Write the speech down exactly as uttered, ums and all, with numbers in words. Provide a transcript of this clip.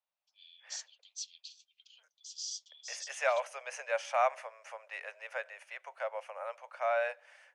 Es ist ja auch so ein bisschen der Charme vom, vom D- in dem Fall D F B-Pokal, aber von anderen Pokal,